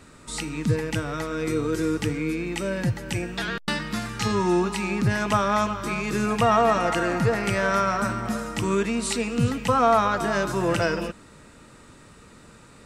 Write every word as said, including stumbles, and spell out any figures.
ശീതനായൊരു ദൈവത്തിൻ പൂജിതമാം തിരുമാതൃകയാ കുരിശിൻ പാദപുണർ